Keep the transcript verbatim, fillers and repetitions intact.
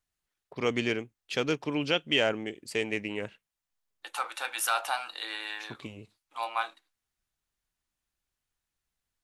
kurabilirim. Çadır kurulacak bir yer mi senin dediğin yer? E, tabii tabii zaten e, Çok iyi. normal